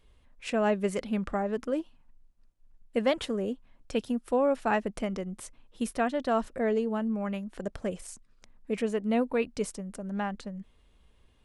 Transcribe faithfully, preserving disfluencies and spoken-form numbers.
Shall I visit him privately? Eventually, taking four or five attendants, he started off early one morning for the place, which was at no great distance on the mountain.